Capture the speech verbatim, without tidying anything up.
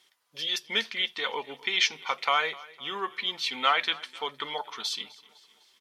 Sie ist Mitglied der europäischen Partei Europeans United for Democracy.